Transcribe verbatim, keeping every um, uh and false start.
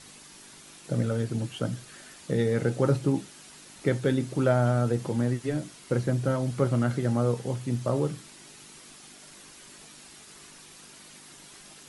También la vi hace muchos años. Eh, ¿recuerdas tú qué película de comedia presenta un personaje llamado Austin Powers?